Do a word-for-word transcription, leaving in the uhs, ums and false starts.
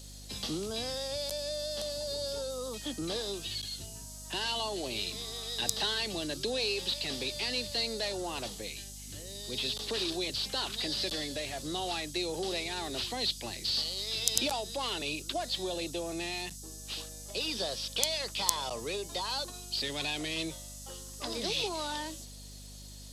Moose. Halloween, a time when the dweebs can be anything they want to be, which is pretty weird stuff considering they have no idea who they are in the first place. Yo, Barney, what's Willie doing there? He's a scare cow, rude dog. See what I mean? A little more.